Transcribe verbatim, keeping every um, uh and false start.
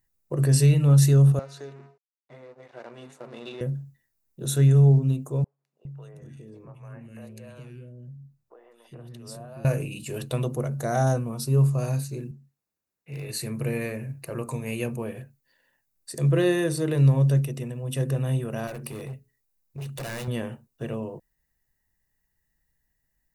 porque sí, no ha sido fácil eh, dejar a mi familia. Yo soy hijo único y pues mi mamá está allá pues en otra ciudad y yo estando por acá no ha sido fácil. Eh, siempre que hablo con ella, pues siempre se le nota que tiene muchas ganas de llorar, que me extraña, pero